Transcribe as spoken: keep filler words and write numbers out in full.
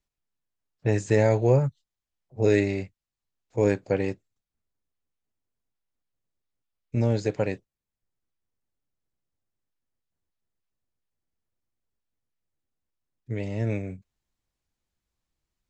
¿Es de agua o de, o de pared? No es de pared. Bien.